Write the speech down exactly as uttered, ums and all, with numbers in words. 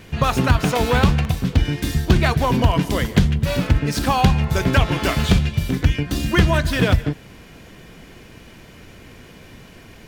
Bus stop so well. We got one more for you. It's called the Double Dutch. We want you to